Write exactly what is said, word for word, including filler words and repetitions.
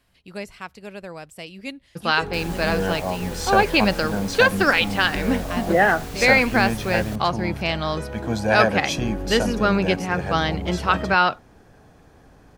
You guys have to go to their website. You can. I was laughing, but I was like, oh, I came at the just the right time. Yeah. Very impressed with all three panels. Because they have achieved. This is when we get to have fun and talk about